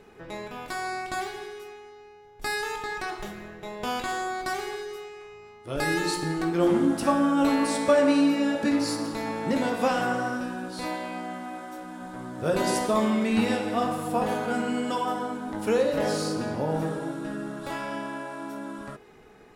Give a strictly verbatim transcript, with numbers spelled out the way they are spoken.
Weiß den Grund, warum du bei mir bist, nimmer weiß. Weil's dann mir einfach noch fressen hat.